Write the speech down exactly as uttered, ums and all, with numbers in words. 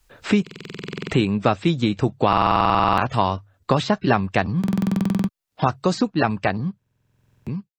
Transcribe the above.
Phi thiện và phi dị thuộc quả thọ, có sắc làm cảnh, hoặc có xúc làm cảnh.